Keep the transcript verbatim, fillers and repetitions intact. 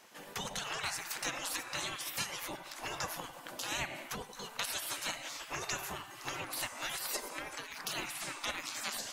Pour que nous, les Africains, nous ayons ce niveau, nous devons créer beaucoup de sociétés. Nous devons nous lancer massivement dans les classes de la